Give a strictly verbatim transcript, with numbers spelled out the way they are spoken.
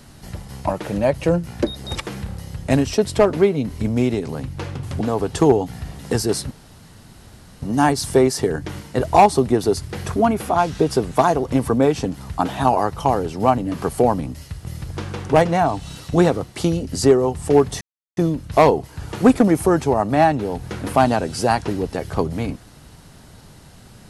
our connector, and it should start reading immediately. Nova tool is this nice face here. It also gives us twenty-five bits of vital information on how our car is running and performing. Right now, we have a P zero four two zero. We can refer to our manual and find out exactly what that code means.